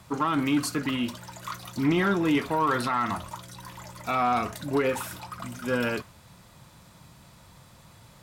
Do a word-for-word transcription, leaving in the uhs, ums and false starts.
The run needs to be nearly horizontal uh, with the